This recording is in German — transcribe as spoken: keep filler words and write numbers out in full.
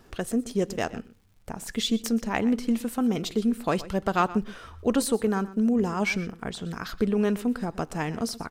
präsentiert werden. Das geschieht zum Teil mit Hilfe von menschlichen Feuchtpräparaten oder sogenannten Moulagen, also Nachbildungen von Körperteilen aus Wachs.